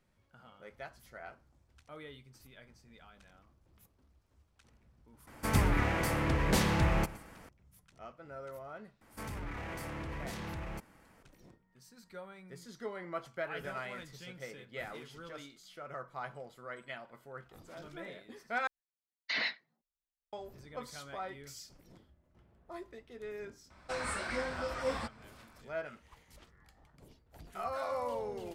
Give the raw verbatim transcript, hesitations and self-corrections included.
Uh-huh. Like, that's a trap. Oh yeah, you can see, I can see the eye now. Oof. Up another one. Okay. This is going... This is going much better I than I anticipated. It, yeah, we should really... just shut our pie holes right now before it gets out of hand. Is it gonna come spikes. At you? I think it is. Let him. Oh!